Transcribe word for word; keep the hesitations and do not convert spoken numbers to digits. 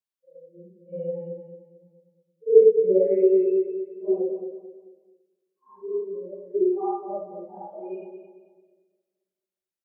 And it's very, like, I think it's very awesome mentality.